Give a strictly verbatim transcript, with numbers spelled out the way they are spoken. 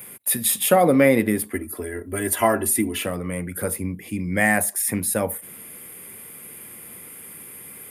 To Charlemagne, it is pretty clear, but it's hard to see with Charlemagne because he he masks himself